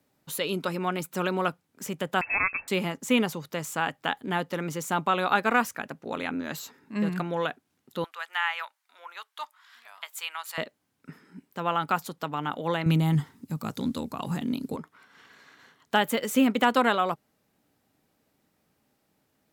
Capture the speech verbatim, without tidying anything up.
se intohimo, niin se oli mulle sitten taas siihen, siinä suhteessa, että näyttelemisessä on paljon aika raskaita puolia myös, mm. jotka mulle tuntuu, että nämä ei ole mun juttu. Joo. Että siinä on se tavallaan katsottavana oleminen, joka tuntuu kauhean niin kuin, tai että se, siihen pitää todella olla